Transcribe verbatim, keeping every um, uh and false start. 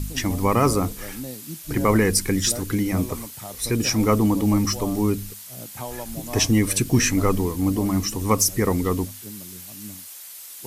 чем в два раза прибавляется количество клиентов. В следующем году мы думаем, что будет, точнее в текущем году, мы думаем, что в двадцать первом году